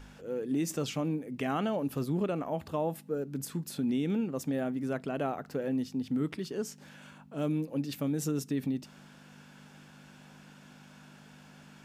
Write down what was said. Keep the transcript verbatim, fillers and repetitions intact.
äh, lese das schon gerne und versuche dann auch drauf äh, Bezug zu nehmen, was mir ja, wie gesagt, leider aktuell nicht, nicht möglich ist. Ähm, und ich vermisse es definitiv.